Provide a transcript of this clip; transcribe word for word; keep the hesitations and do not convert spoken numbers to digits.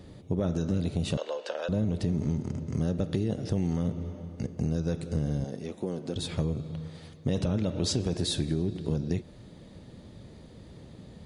وبعد ذلك إن شاء الله تعالى نتم ما بقي، ثم يكون الدرس حول ما يتعلق بصفة السجود والذكر